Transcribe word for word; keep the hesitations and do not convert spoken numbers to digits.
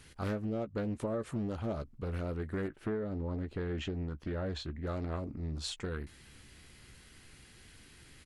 I have not been far from the hut, but had a great fear on one occasion that the ice had gone out in the strait.